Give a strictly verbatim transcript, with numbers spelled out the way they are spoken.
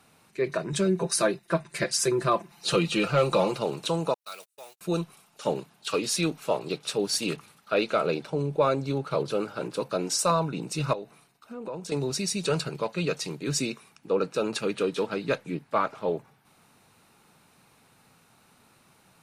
嘅緊張局勢急劇升級。隨住香港同中國大陸放寬同取消防疫措施，喺隔離通關要求進行咗近三年之後，香港政務司司長陳國基日前表示，努力爭取最早喺一月八號